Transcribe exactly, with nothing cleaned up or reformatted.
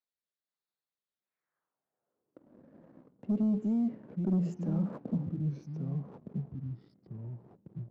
Перейди в приставку. приставку. приставку.